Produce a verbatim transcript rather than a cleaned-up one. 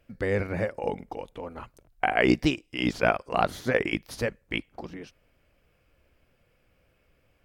perhe on kotona. Äiti, isä, Lasse, itse, pikkusis.